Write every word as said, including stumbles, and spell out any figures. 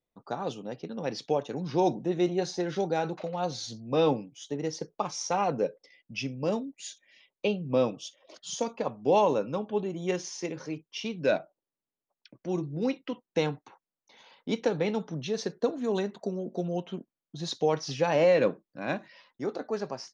No caso, né, que ele não era esporte, era um jogo, deveria ser jogado com as mãos, deveria ser passada de mãos em mãos. Só que a bola não poderia ser retida por muito tempo. E também não podia ser tão violento como como outros esportes já eram, né. E outra coisa bastante